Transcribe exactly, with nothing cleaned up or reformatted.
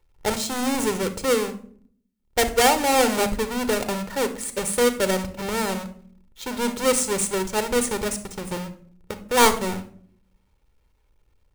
and she uses it too. But well knowing that her reader and coax is safer than to command, she judiciously tempers her despotism with flattery.